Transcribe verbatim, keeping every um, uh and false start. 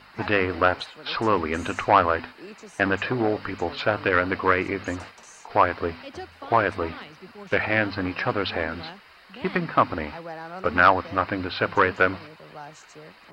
The day lapsed slowly into twilight, and the two old people sat there in the gray evening, quietly, quietly, their hands in each other's hands, keeping company, but now with nothing to separate them.